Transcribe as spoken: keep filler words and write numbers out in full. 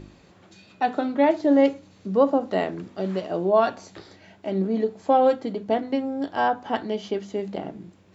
I congratulate both of them on their awards and we look forward to deepening our partnerships with them.